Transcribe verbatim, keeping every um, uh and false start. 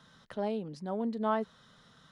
claims. No one denies